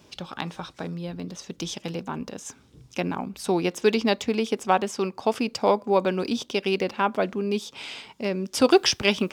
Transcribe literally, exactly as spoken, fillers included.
doch einfach bei mir, wenn das für dich relevant ist. Genau. So, jetzt würde ich natürlich, jetzt war das so ein Coffee Talk, wo aber nur ich geredet habe, weil du nicht ähm, zurücksprechen